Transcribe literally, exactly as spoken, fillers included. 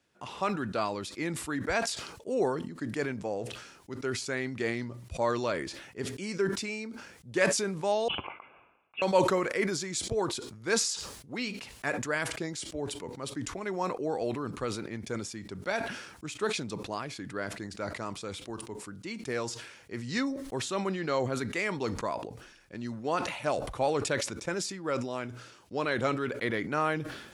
one hundred dollars in free bets, or you could get involved with their same game parlays. If either team gets involved, promo code A to Z Sports this week at DraftKings Sportsbook. Must be twenty-one or older and present in Tennessee to bet. Restrictions apply. See DraftKings.com slash sportsbook for details. If you or someone you know has a gambling problem and you want help, call or text the Tennessee Red Line, one eight hundred eight eight nine